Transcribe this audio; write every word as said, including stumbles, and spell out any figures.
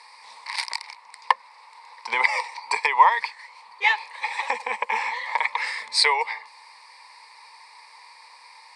Did they, did they work? Yep. So